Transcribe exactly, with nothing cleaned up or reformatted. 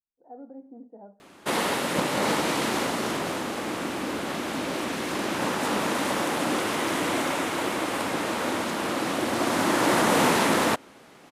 Everybody seems to have.